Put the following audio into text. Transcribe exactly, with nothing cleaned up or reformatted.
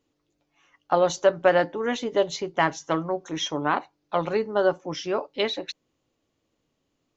A les temperatures i densitats del nucli solar, el ritme de fusió és extrem.